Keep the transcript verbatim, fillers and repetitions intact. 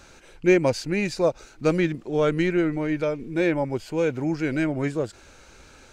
Nema smisla da mi ovaj, mirujemo i da nemamo svoje druženje, nemamo izlaz.